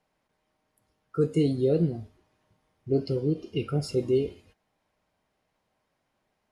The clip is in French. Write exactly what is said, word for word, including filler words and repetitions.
Côté Yonne, l'autoroute est concédée